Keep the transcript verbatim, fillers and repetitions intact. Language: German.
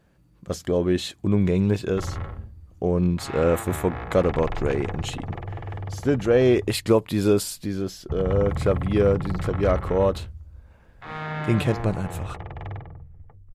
was glaube ich unumgänglich ist, und äh, für Forgot About Dre entschieden. Still Dre, ich glaube dieses, dieses äh, Klavier, diesen Klavierakkord, den kennt man einfach.